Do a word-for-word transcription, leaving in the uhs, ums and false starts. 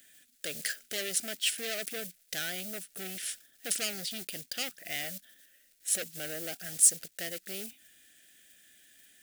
think there is much fear of your dying of grief, as long as you can talk, Anne, said Marilla unsympathetically.